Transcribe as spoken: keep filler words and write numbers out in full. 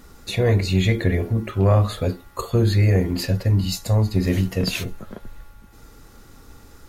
La réglementation exigeait que les routoirs soient creusés à une certaine distance des habitations.